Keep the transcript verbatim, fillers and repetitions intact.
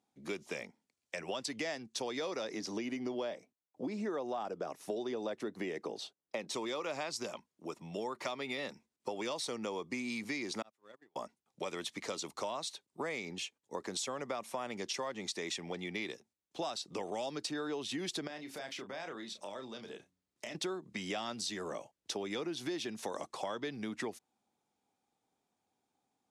Good thing. And once again, Toyota is leading the way. We hear a lot about fully electric vehicles, and Toyota has them, with more coming in. But we also know a B E V is not for everyone, whether it's because of cost, range, or concern about finding a charging station when you need it. Plus, the raw materials used to manufacture batteries are limited. Enter Beyond Zero, Toyota's vision for a carbon-neutral